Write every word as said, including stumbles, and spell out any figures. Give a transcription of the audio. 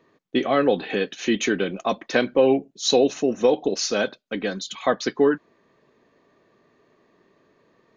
The Arnold hit featured an up-tempo, soulful vocal set against harpsichord.